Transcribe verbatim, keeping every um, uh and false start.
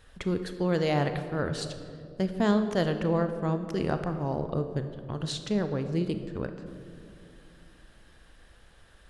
To explore the attic first, they found that a door from the upper hall opened on a stairway leading to it.